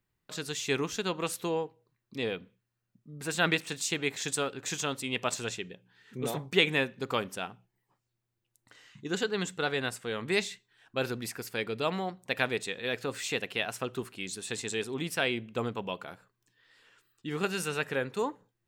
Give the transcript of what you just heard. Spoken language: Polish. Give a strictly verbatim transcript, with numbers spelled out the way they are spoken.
Czy coś się ruszy, to po prostu, nie wiem, zaczynam biec przed siebie krzyco, krzycząc i nie patrzę za siebie. Po no. prostu biegnę do końca. I doszedłem już prawie na swoją wieś, bardzo blisko swojego domu. Taka wiecie, jak to wsie, takie asfaltówki, że w sensie, że jest ulica i domy po bokach. I wychodzę za zakrętu